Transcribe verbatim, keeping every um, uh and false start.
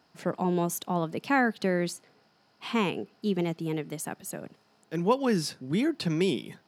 for almost all of the characters hang even at the end of this episode. And what was weird to me